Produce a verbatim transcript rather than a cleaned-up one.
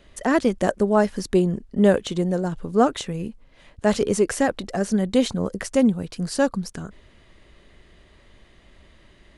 It's added that the wife has been nurtured in the lap of luxury, that it is accepted as an additional extenuating circumstance.